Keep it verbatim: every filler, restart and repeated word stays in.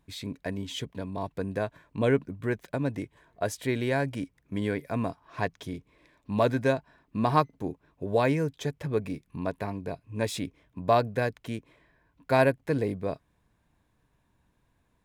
ꯂꯤꯁꯤꯡ ꯑꯅꯤ ꯁꯨꯞꯅ ꯃꯥꯄꯟꯗ ꯃꯔꯨꯞ ꯕ꯭ꯔꯤꯠ ꯑꯃꯗꯤ ꯑꯁꯇ꯭ꯔꯦꯂꯤꯌꯥꯒꯤ ꯃꯤꯑꯣꯏ ꯑꯃ ꯍꯥꯠꯈꯤ, ꯃꯗꯨꯗ ꯃꯍꯥꯛꯄꯨ ꯋꯥꯌꯦꯜ ꯆꯠꯊꯕꯒꯤ ꯃꯇꯥꯡꯗ ꯉꯁꯤ ꯕꯥꯒꯗꯥꯗꯀꯤ ꯀꯥꯔꯈꯇ ꯂꯩꯕ